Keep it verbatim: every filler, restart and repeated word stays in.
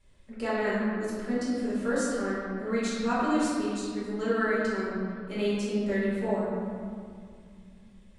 Gamin was printed for the first time and reached popular speech through the literary tongue in eighteen thirty-four.